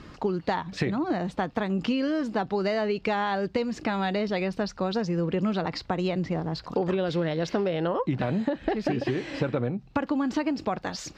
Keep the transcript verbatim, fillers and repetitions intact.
d'escoltar, sí. no? D'estar tranquils, de poder dedicar el temps que mereix a aquestes coses i d'obrir-nos a l'experiència de l'escolta. Obrir les orelles també, no? I tant, sí, sí, sí, certament. Per començar, què ens portes?